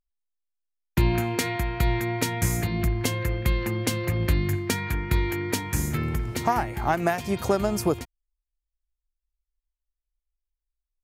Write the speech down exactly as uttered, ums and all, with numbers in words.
Hi, I'm Matthew Clemens with